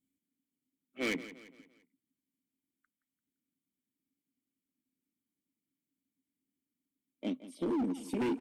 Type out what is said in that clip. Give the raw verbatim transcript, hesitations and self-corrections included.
はい。あ、そうなんです。それ